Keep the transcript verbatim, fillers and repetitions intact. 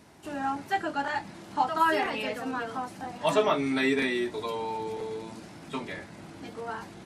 仲有即係佢覺得學多樣嘢啫嘛。我想問你哋讀到中幾？你估下？